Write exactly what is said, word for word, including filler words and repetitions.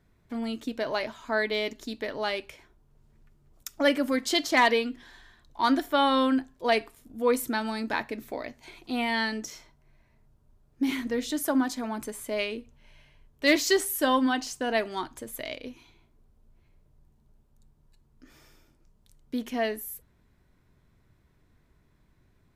Definitely keep it lighthearted. Keep it like, like if we're chit-chatting on the phone, like voice memoing back and forth. And man, there's just so much I want to say. There's just so much that I want to say. Because